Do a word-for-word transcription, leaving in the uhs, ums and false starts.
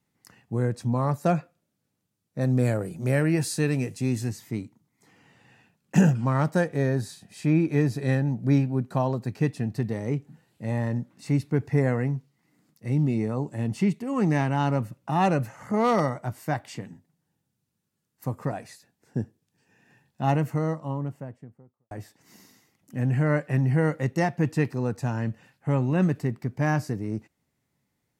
where it's Martha and Mary. Mary is sitting at Jesus' feet. Martha is, she is in, we would call it the kitchen today, and she's preparing a meal, and she's doing that out of, out of her affection for Christ. Out of her own affection for Christ. And her, and her, at that particular time, her limited capacity,